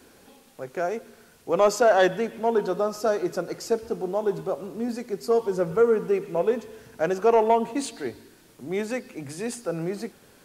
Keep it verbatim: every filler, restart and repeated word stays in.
Okay? When I say a deep knowledge, I don't say it's an acceptable knowledge, but music itself is a very deep knowledge, and it's got a long history. Music exists, and music